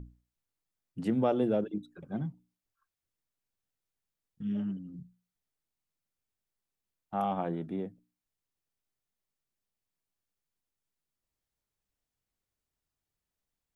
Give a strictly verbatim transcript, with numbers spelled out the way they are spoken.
Gym वाले ज्यादा use करते हैं ना। हम्म। हाँ हाँ, ये भी है।